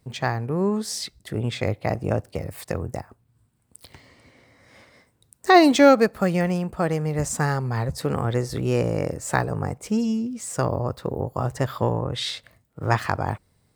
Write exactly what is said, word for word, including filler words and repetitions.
چند روز تو این شرکت یاد گرفته بودم. در اینجا به پایان این پاره میرسم. براتون آرزوی سلامتی، ساعات و اوقات خوش و خبر.